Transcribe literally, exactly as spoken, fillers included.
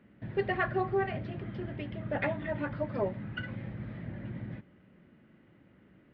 Put the hot cocoa in it and take it to the beacon, but I don't have hot cocoa.